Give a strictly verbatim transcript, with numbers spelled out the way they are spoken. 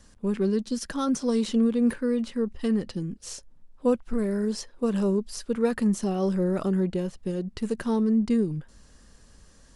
What religious consolation would encourage her penitence? What prayers, what hopes would reconcile her on her deathbed to the common doom?